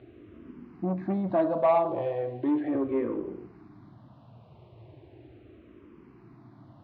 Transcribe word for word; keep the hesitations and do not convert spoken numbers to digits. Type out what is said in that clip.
In three tiger balm and brief hair gel.